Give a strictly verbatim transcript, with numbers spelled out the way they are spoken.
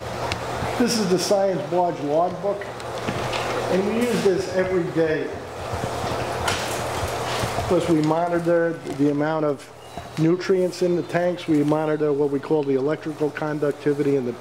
This is the Science Barge logbook, and we use this every day. Of course, we monitor the amount of nutrients in the tanks. We monitor what we call the electrical conductivity in the